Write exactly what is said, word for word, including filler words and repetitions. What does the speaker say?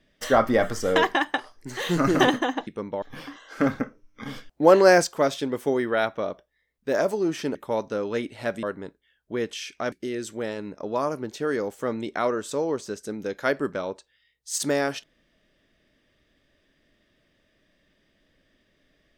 Drop the episode. Keep them bar. One last question before we wrap up. The evolution called the late heavy bombardment, which is when a lot of material from the outer solar system, the Kuiper Belt, smashed